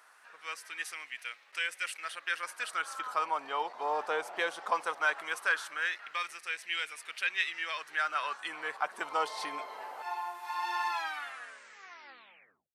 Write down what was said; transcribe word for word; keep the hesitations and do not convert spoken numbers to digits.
Po prostu niesamowite. To jest też nasza pierwsza styczność z Filharmonią, bo to jest pierwszy koncert, na jakim jesteśmy i bardzo to jest miłe zaskoczenie i miła odmiana od innych aktywności.